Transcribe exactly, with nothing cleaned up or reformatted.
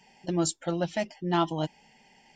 the most prolific novelist.